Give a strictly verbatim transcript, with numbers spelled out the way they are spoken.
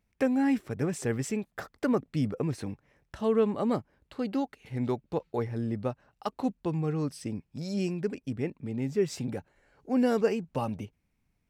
ꯇꯉꯥꯏꯐꯗꯕ ꯁꯔꯚꯤꯁꯤꯡ ꯈꯛꯇꯃꯛ ꯄꯤꯕ ꯑꯃꯁꯨꯡ ꯊꯧꯔꯝ ꯑꯃ ꯊꯣꯏꯗꯣꯛ ꯍꯦꯟꯗꯣꯛꯄ ꯑꯣꯏꯍꯜꯂꯤꯕ ꯑꯀꯨꯞꯄ ꯃꯔꯣꯜꯁꯤꯡ ꯌꯦꯡꯗꯕ ꯏꯚꯦꯟꯠ ꯃꯦꯅꯦꯖꯔꯁꯤꯡꯒ ꯎꯅꯕ ꯑꯩ ꯄꯥꯝꯗꯦ꯫